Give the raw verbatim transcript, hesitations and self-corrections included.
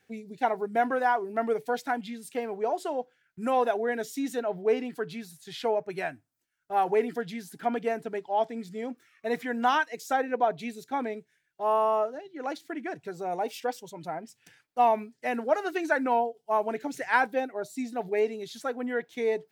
We, we kind of remember that. We remember the first time Jesus came. And we also know that we're in a season of waiting for Jesus to show up again. Uh, waiting for Jesus to come again to make all things new. And if you're not excited about Jesus coming, uh, your life's pretty good because uh, life's stressful sometimes. Um, and one of the things I know uh, when it comes to Advent or a season of waiting, it's just like when you're a kid